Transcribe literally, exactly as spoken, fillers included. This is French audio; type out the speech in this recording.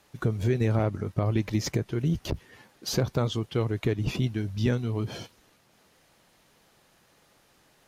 Comme vénérable par l'Église catholique, certains auteurs le qualifient de bienheureux.